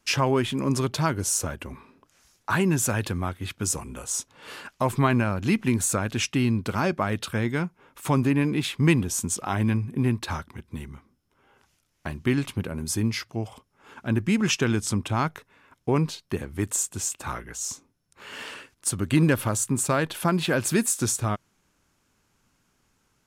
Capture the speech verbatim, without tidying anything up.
schaue ich in unsere Tageszeitung. Eine Seite mag ich besonders. Auf meiner Lieblingsseite stehen drei Beiträge, von denen ich mindestens einen in den Tag mitnehme. Ein Bild mit einem Sinnspruch, eine Bibelstelle zum Tag und der Witz des Tages. Zu Beginn der Fastenzeit fand ich als Witz des Tages